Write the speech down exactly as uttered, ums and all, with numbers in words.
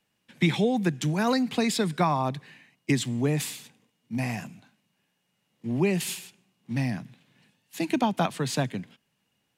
Behold, the dwelling place of God is with man. With man. Think about that for a second.